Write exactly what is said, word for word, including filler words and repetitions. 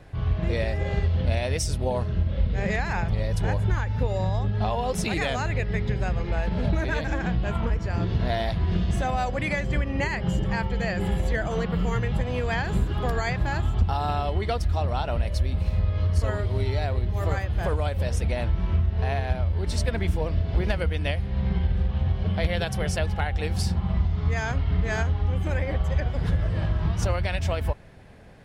Yeah, uh, this is war. Uh, yeah, yeah, it's war. That's not cool. Oh, I'll see I you then. I got a lot of good pictures of them, but yeah. That's my job. Uh, so uh, what are you guys doing next after this? Is this your only performance in the U S for Riot Fest? Uh, we go to Colorado next week. So for, we, yeah, we, for, Riot Fest. for Riot Fest again, uh, which is going to be fun. We've never been there. I hear that's where South Park lives. Yeah, yeah, that's what I hear too. So we're going to try fun.